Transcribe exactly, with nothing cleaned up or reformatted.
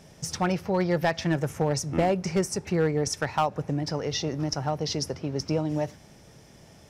This twenty-four-year veteran of the force mm. begged his superiors for help with the mental issue, mental health issues that he was dealing with.